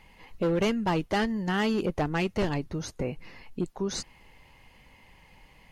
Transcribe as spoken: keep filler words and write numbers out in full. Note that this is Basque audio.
Euren baitan nahi eta maite gaituzte, ikus